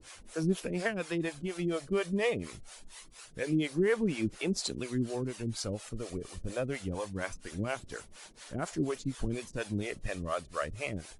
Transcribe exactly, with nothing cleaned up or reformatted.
because if they had, they'd have given you a good name. And the agreeable youth instantly rewarded himself for the wit with another yell of rasping laughter, after which he pointed suddenly at Penrod's right hand.